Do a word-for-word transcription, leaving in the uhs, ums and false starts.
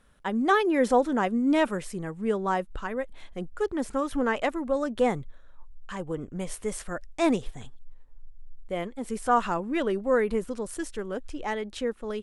I'm nine years old and I've never seen a real live pirate, and goodness knows when I ever will again. I wouldn't miss this for anything." Then, as he saw how really worried his little sister looked, he added cheerfully,